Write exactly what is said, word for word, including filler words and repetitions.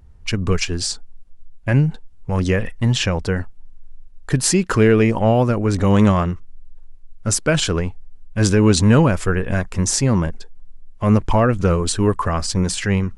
to bushes, and, while yet in shelter, could see clearly all that was going on, especially as there was no effort at concealment on the part of those who were crossing the stream.